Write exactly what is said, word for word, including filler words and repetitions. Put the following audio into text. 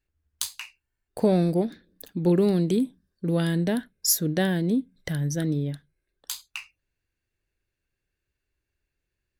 Congo, Burundi, Rwanda, Sudaani, Tanzania.